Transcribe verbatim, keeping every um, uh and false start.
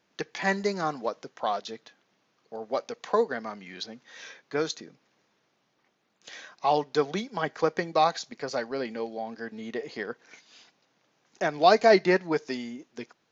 depending on what the project or what the program I'm using goes to. I'll delete my clipping box because I really no longer need it here. And like I did with the, the